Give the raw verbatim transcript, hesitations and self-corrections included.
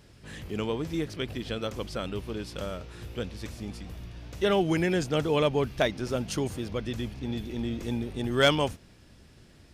You know, what was the expectations of Club Sando for this uh, twenty sixteen season? You know, winning is not all about titles and trophies, but in the, in the, in the, in the realm of